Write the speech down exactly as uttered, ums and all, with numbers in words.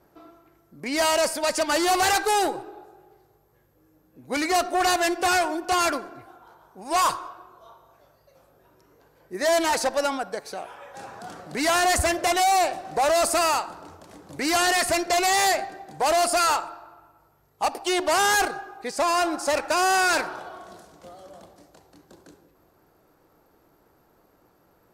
BRS వశం అయ్యే వరకు గులిగ కూడా వెంట ఉంటాడు. వా ఇదే నా శపథం అధ్యక్ష. బీఆర్ఎస్ అంటేనే భరోసా, బీఆర్ఎస్ అంటేనే భరోసా. అబ్ కీ బార్ కిసాన్ సర్కార్.